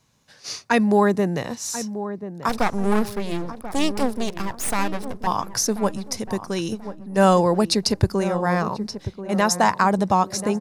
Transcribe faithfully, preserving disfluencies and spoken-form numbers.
I'm more than this. I'm more than this. I've got more for you. Think of me outside of the box of what you typically know or what you're typically around. And that's that out of the box thing.